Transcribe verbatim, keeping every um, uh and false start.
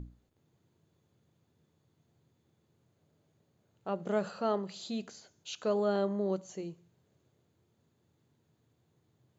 абрахам хикс шкала эмоций